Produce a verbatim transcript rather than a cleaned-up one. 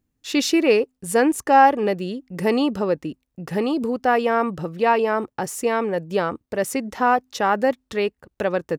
शिशिरे ज़ंस्कार् नदी घनीभवति, घनीभूतायां भव्यायाम् अस्यां नद्यां प्रसिद्धा चादर् ट्रेक् प्रवर्तते।